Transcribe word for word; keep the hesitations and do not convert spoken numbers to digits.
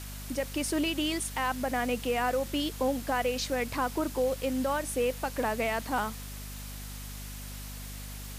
जबकि सुली deals app बनाने के आरोपी ओंकारेश्वर ठाकुर को इंदौर से पकड़ा गया था।